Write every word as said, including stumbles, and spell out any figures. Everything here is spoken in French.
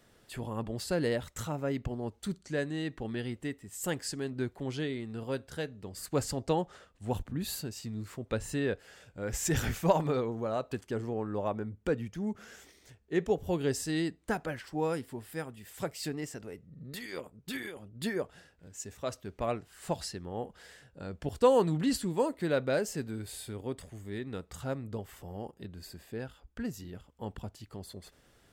Tu auras un bon salaire, travaille pendant toute l'année pour mériter tes cinq semaines de congé et une retraite dans soixante ans, voire plus, s'ils nous font passer euh, ces réformes, euh, voilà, peut-être qu'un jour on ne l'aura même pas du tout. Et pour progresser, t'as pas le choix, il faut faire du fractionné, ça doit être dur, dur, dur. Ces phrases te parlent forcément. Euh, pourtant, on oublie souvent que la base, c'est de se retrouver notre âme d'enfant et de se faire plaisir en pratiquant son sport.